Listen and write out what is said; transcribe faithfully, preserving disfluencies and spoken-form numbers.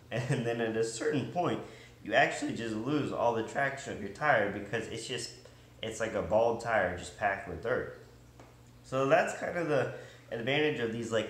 And then at a certain point, you actually just lose all the traction of your tire because it's just, it's like a bald tire just packed with dirt. So that's kind of the advantage of these like